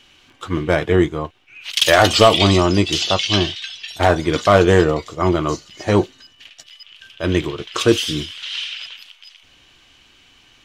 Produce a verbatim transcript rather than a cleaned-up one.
Coming back. There we go. Yeah, I dropped one of y'all niggas. Stop playing. I had to get up out of there, though, because I don't got no help. That nigga would have clipped me.